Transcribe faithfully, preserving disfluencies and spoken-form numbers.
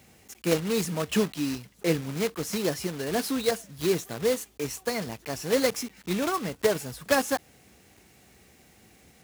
Que el mismo Chucky, el muñeco, sigue haciendo de las suyas y esta vez está en la casa de Lexi y logró meterse en su casa